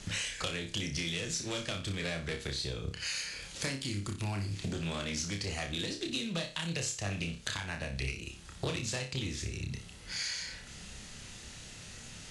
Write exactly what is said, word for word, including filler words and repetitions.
correctly, Julius. Welcome to Mirai Breakfast Show. Thank you. Good morning. Good morning. It's good to have you. Let's begin by understanding Canada Day. What exactly is it?